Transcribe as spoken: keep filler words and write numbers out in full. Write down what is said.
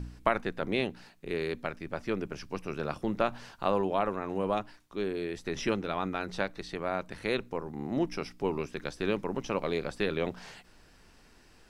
parte también eh, participación de presupuestos de la Junta, ha dado lugar a una nueva eh, extensión de la banda ancha que se va a tejer por muchos pueblos de Castilla y León, por muchas localidades de Castilla y León.